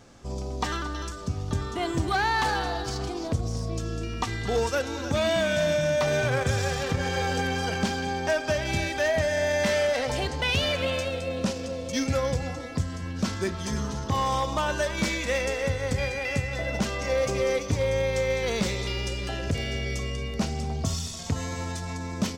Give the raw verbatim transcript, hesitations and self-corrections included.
than words can ever see. More than words. And baby, hey baby, you know that you are my lady. Yeah, yeah, yeah.